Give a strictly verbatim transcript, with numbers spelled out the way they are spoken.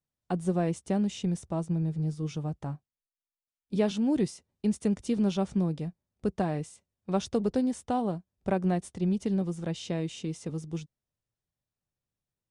отзываясь тянущими спазмами внизу живота. Я жмурюсь, инстинктивно сжав ноги, пытаясь, во что бы то ни стало, прогнать стремительно возвращающееся возбуждение.